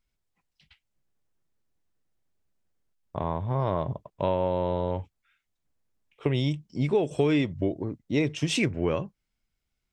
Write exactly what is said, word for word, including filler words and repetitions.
아하. 어, 그럼 이, 이거 거의 뭐, 얘 주식이 뭐야?